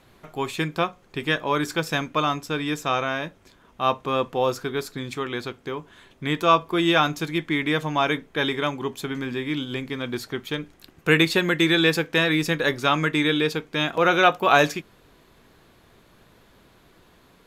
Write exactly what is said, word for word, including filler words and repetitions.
Question था, ठीक है, और इसका सैम्पल आंसर ये सारा है, आप पॉज करके स्क्रीनशॉट ले सकते हो। नहीं तो आपको ये आंसर की पीडीएफ हमारे टेलीग्राम ग्रुप से भी मिल जाएगी, link in the description. Prediction material ले सकते हैं, रीसेंट एग्जाम मटेरियल ले सकते हैं, और अगर आपको आइल्स की